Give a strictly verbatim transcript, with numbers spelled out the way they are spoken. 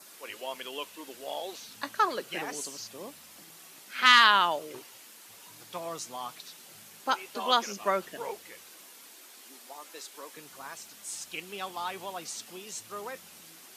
What, do you want me to look through the walls? I can't look through yes. the walls of a store. How? The door's locked. But the glass is broken. broken. You want this broken glass to skin me alive while I squeeze through it?